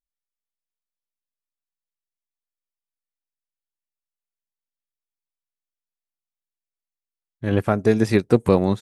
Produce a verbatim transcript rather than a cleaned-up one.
En el elefante del desierto podemos